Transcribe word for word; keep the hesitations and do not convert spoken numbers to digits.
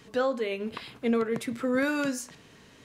building in order to peruse